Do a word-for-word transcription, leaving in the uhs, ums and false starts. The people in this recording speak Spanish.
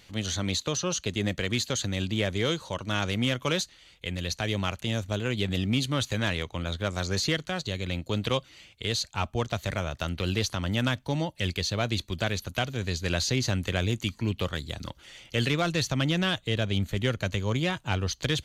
Compromisos amistosos que tiene previstos en el día de hoy, jornada de miércoles, en el Estadio Martínez Valero y en el mismo escenario, con las gradas desiertas, ya que el encuentro es a puerta cerrada, tanto el de esta mañana como el que se va a disputar esta tarde desde las seis ante el Athletic Club Torrellano. El rival de esta mañana era de inferior categoría a los tres